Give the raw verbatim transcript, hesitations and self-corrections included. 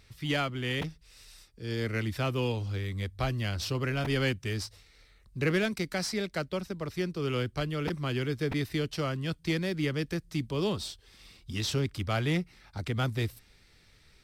fiable eh, realizado en España sobre la diabetes revelan que casi el catorce por ciento de los españoles mayores de dieciocho años tiene diabetes tipo dos, y eso equivale a que más de